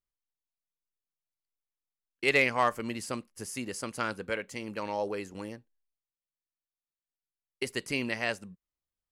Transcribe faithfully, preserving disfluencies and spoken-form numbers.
It ain't hard for me to some to see that sometimes the better team don't always win. It's the team that has the